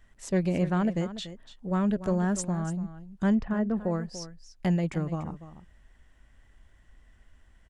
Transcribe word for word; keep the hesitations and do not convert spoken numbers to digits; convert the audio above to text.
Sergei Ivanovich wound up the last line, untied the horse, and they drove off.